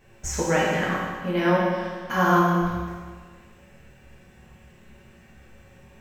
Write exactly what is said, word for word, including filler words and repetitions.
right now, you know? Um,